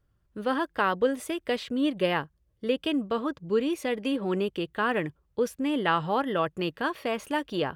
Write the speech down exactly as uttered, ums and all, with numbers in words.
वह काबुल से कश्मीर गया, लेकिन बहुत बुरी सर्दी होने के कारण उसने लाहौर लौटने का फैसला किया।